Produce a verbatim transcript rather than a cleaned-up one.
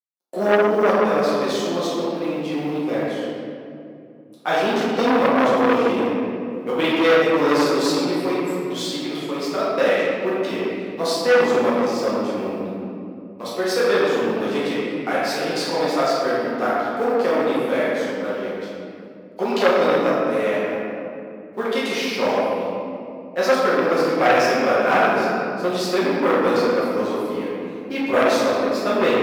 como aquelas pessoas compreendiam o universo. A gente tem uma cosmologia. Eu brinquei aqui com o lance do signo, foi, dos signos foi estratégico. Por quê? Nós temos uma visão de mundo. Nós percebemos o mundo. A gente, se a gente começasse a perguntar aqui, como que é o universo para a gente? Como que é o planeta Terra? Por que que chove? Essas perguntas que parecem banais são de extrema importância para a filosofia e para a história também.